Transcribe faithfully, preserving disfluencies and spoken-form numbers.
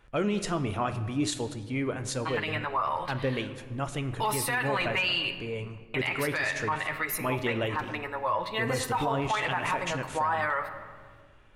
Only tell me how I can be useful to you and Sir William, in the world. And believe nothing could or give me more pleasure be being, with the greatest truth, on every single my dear lady, happening in the world. You know, this is the whole point about having a choir of